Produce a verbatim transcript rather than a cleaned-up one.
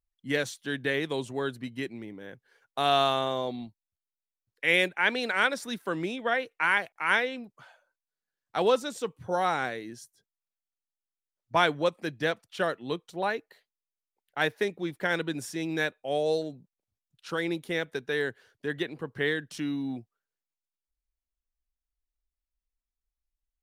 yesterday. Those words be getting me, man. Um, and I mean, honestly, for me, right, I I I wasn't surprised by what the depth chart looked like. I think we've kind of been seeing that all training camp, that they're they're getting prepared to